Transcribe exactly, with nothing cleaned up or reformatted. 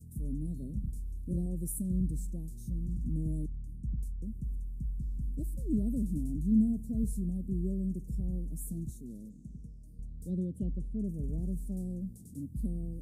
for another, with all the same distraction, noise. If, on the other hand, you know a place you might be willing to call a sanctuary, whether it's at the foot of a waterfall, in a carol,